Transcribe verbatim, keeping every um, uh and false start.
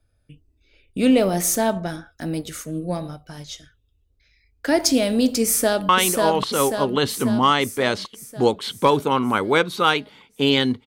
Yule wa saba amejifungua mapacha. Kati ya miti sub, Find sub, also sub, a list sub, of my sub, best sub, books, both on my website and